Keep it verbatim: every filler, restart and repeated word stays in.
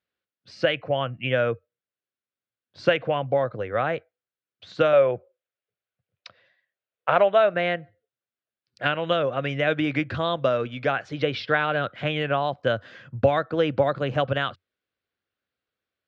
Saquon, you know, Saquon Barkley, right? So, I don't know, man. I don't know. I mean, that would be a good combo. You got C J Stroud out, handing it off to Barkley, Barkley helping out